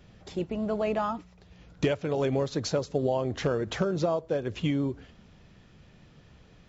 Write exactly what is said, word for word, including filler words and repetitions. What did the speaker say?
keeping the weight off? Definitely more successful long term. It turns out that if you